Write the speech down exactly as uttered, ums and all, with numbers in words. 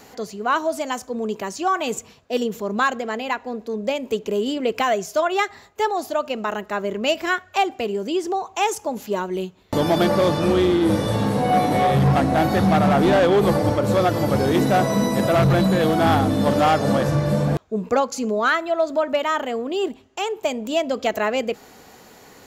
altos y bajos en las comunicaciones, el informar de manera contundente y creíble cada historia demostró que en Barrancabermeja el periodismo es confiable. Son momentos muy eh, impactantes para la vida de uno como persona, como periodista, estar al frente de una jornada como esta. Un próximo año los volverá a reunir, entendiendo que a través de